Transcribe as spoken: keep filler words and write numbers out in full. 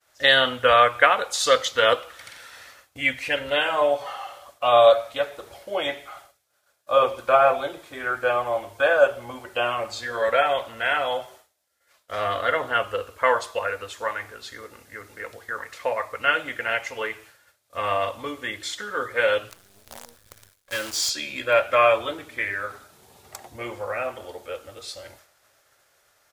and uh, got it such that you can now uh, get the point of the dial indicator down on the bed, move it down and zero it out, and now uh, I don't have the, the power supply to this running because you wouldn't, you wouldn't be able to hear me talk, but now you can actually uh, move the extruder head and see that dial indicator move around a little bit into this thing.